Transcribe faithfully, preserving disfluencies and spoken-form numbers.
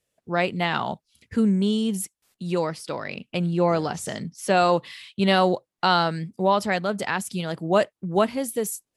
right now who needs your story and your lesson. So, you know, um, Walter, I'd love to ask you, you know, like what, what has this